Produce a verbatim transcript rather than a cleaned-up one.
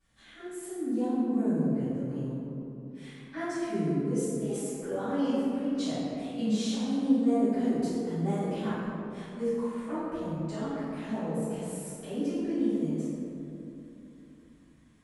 handsome young rogue at the wheel. And who was this blithe creature in shiny leather coat and leather cap, with crumpling dark curls cascading beneath it?